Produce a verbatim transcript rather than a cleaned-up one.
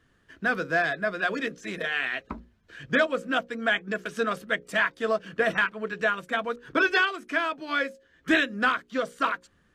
Never that, never that. We didn't see that. There was nothing magnificent or spectacular that happened with the Dallas Cowboys, but the Dallas Cowboys didn't knock your socks